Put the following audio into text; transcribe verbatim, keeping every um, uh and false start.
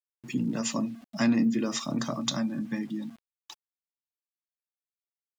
Kopien davon, eine in Villafranca und eine in Belgien.